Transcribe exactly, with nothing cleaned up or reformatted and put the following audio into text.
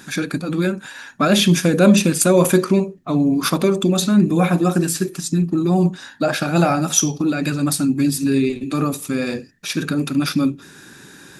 في شركة أدوية. معلش مش هي- ده مش هيتساوى فكره أو شطارته مثلا بواحد واخد الست سنين كلهم، لا شغال على نفسه، وكل أجازة مثلا بينزل يتدرب في شركة انترناشونال.